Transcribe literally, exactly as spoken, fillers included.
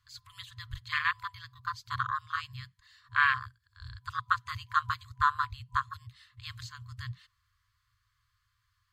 sebelumnya sudah berjalan kan dilakukan secara online ya, uh, terlepas dari kampanye utama di tahun yang bersangkutan.